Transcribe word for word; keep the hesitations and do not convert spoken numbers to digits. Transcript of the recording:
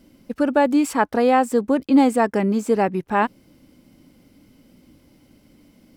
बेफोरबादि सात्राया जोबोद इनाय जागोन निजिरा बिफा.